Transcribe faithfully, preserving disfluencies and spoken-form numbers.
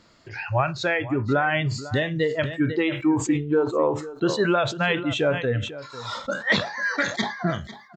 One side you're blind, then they amputate two fingers off. Dat is de last night die Shatem.